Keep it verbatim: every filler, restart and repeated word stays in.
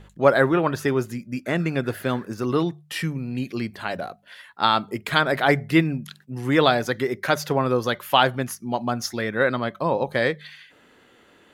what I really want to say was the, the ending of the film is a little too neatly tied up. Um, it kind of like I didn't realize like it, it cuts to one of those like five minutes months later, and I'm like, oh, okay.